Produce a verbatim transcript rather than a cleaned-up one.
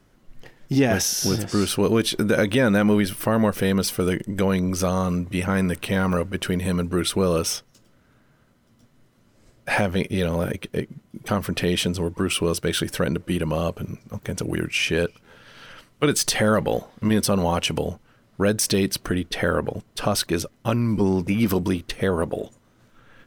Yes. With, with yes. Bruce Willis, which, again, that movie's far more famous for the goings-on behind the camera between him and Bruce Willis. Having, you know, like it, confrontations where Bruce Willis basically threatened to beat him up and all kinds of weird shit. But it's terrible. I mean, it's unwatchable. Red State's pretty terrible. Tusk is unbelievably terrible.